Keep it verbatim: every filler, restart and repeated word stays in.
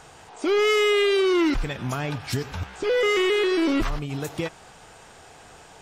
Looking at my drip. Mommy, look at